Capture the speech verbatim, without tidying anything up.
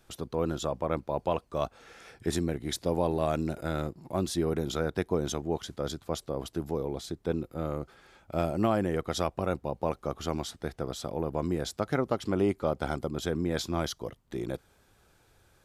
toinen saa parempaa palkkaa esimerkiksi tavallaan äh, ansioidensa ja tekojensa vuoksi, tai sitten vastaavasti voi olla sitten äh, äh, nainen, joka saa parempaa palkkaa kuin samassa tehtävässä oleva mies. Takerrutaanko me liikaa tähän tämmöiseen mies-naiskorttiin? Et